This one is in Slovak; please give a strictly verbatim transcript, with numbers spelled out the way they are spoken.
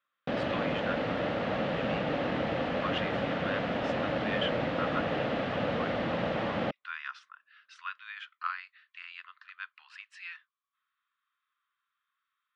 Stojíš na nimi, v vašej firme sleduješ a akým to je jasné. Sleduješ aj tie jednotlivé pozície?